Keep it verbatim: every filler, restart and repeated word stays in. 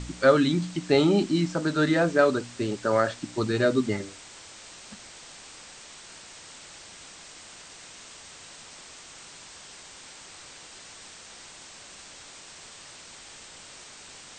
É o Link que tem e sabedoria é a Zelda que tem. Então acho que poder é a do game.